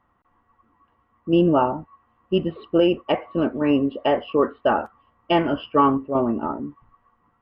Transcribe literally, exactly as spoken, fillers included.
Meanwhile, he displayed excellent range at shortstop and a strong throwing arm.